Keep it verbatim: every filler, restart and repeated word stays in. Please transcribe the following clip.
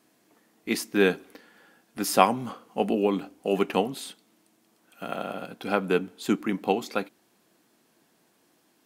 is the the sum of all overtones, uh, to have them superimposed like